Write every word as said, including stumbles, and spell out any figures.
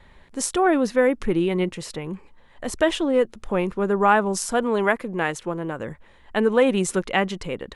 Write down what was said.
The story was very pretty and interesting, especially at the point where the rivals suddenly recognized one another, and the ladies looked agitated.